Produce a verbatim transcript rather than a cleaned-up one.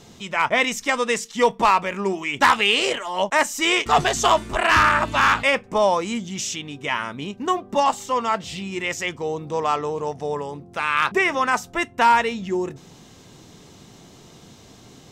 Hai rischiato di schioppare per lui. Davvero? Eh sì. Come so brava. E poi gli Shinigami non possono agire secondo la loro volontà. Devono aspettare gli ordini